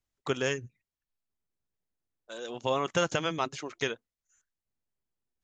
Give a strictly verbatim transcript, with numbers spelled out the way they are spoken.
كليه. آه، فانا قلت لها تمام ما عنديش مشكله.